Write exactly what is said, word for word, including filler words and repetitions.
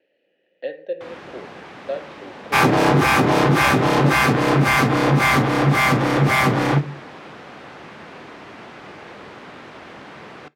Anthony Poon, Tan Soo Khoon.